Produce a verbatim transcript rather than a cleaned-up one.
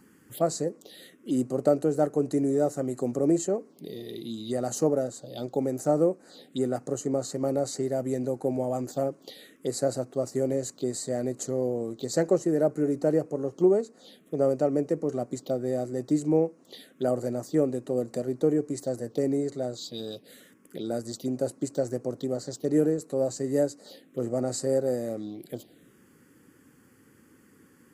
fase y por tanto es dar continuidad a mi compromiso eh, y ya las obras han comenzado y en las próximas semanas se irá viendo cómo avanzan esas actuaciones que se han hecho, que se han considerado prioritarias por los clubes, fundamentalmente pues la pista de atletismo, la ordenación de todo el territorio, pistas de tenis, las eh, las distintas pistas deportivas exteriores, todas ellas pues van a ser eh,